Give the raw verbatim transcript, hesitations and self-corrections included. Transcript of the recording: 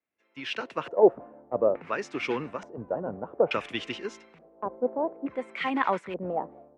Die Stadt wacht auf, aber weißt du schon, was in deiner Nachbarschaft wichtig ist? Ab sofort gibt es keine Ausreden mehr.